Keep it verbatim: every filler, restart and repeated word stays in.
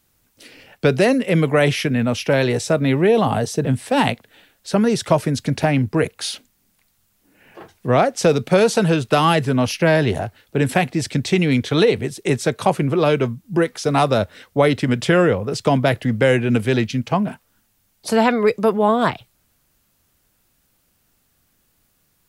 But then immigration in Australia suddenly realised that, in fact, some of these coffins contain bricks, right? So the person has died in Australia, but in fact is continuing to live. It's it's a coffin load of bricks and other weighty material that's gone back to be buried in a village in Tonga. So they haven't, re- but why?